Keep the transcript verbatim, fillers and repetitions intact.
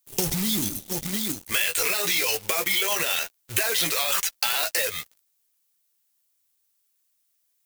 Opnieuw, opnieuw. Met Radio Babylona duizend acht A M.